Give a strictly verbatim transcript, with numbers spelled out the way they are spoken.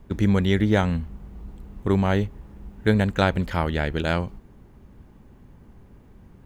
คือพิมพ์วันนี้หรือยังรู้ไหมเรื่องนั้นกลายเป็นข่าวใหญ่ไปแล้ว